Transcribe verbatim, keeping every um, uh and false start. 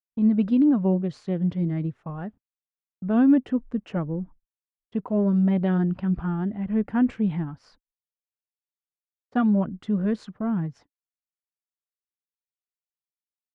In the beginning of August seventeen eighty-five, Boehmer took the trouble to call on Madame Campan at her country house, somewhat to her surprise.